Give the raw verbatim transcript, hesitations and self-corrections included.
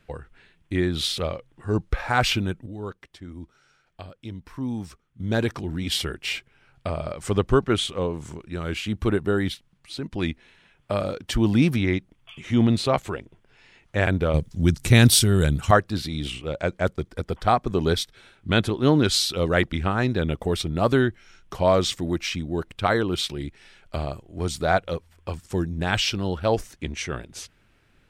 for is uh, her passionate work to uh, improve medical research uh, for the purpose of, you know, as she put it very simply, uh, to alleviate human suffering. And uh, with cancer and heart disease uh, at, at the at the top of the list, mental illness uh, right behind, and of course another cause for which she worked tirelessly uh, was that of, of for national health insurance.